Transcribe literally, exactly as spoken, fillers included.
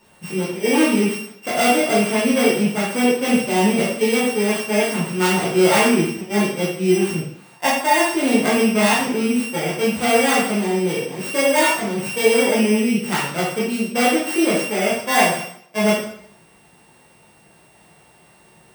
Som er brugerligt, så er det altså alligevel en faktuel kendsgerning, at flere og flere sportsarrangementer er blevet aflyst på grund af virusen. Og forestillingen om en verden uden sport, den kræver altså nogle store og nogle skæve og mulige tanker, fordi hvad betyder sport for os, og hvad